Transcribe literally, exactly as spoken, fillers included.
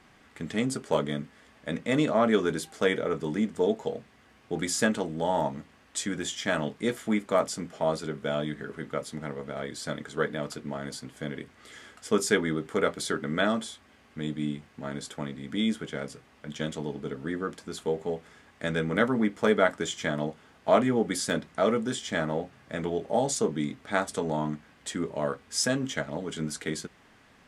contains a plugin, and any audio that is played out of the lead vocal will be sent along to this channel if we've got some positive value here, if we've got some kind of a value sending, because right now it's at minus infinity. So let's say we would put up a certain amount, maybe minus twenty D Bs, which adds a gentle little bit of reverb to this vocal, and then whenever we play back this channel, audio will be sent out of this channel and it will also be passed along to our send channel, which in this case